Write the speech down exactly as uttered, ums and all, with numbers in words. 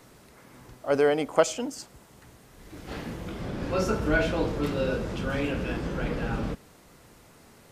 Are there any questions? What's the threshold for the terrain event right now?